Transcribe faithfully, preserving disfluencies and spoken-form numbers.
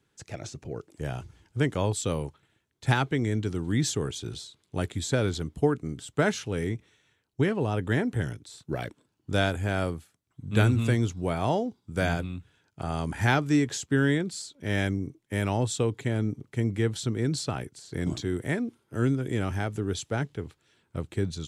kind of support. Yeah. I think also tapping into the resources, like you said, is important, especially we have a lot of grandparents right. that have done mm-hmm. things well, that mm-hmm. um, have the experience and and also can can give some insights into and earn the, you know, have the respect of, of kids as